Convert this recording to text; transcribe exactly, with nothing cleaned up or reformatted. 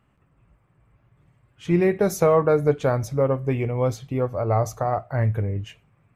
She later served as the chancellor of the University of Alaska Anchorage.